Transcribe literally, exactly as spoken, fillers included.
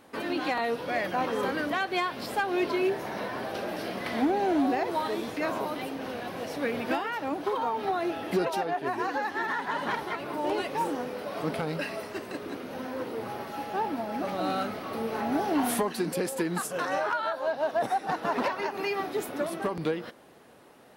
Here we go. Nadia, saúde. Mmm, that's delicious. That's really good. Oh my God. You're joking. Okay. Come on. Frogs intestines. I can't believe I've just done that. What's the problem, Dee?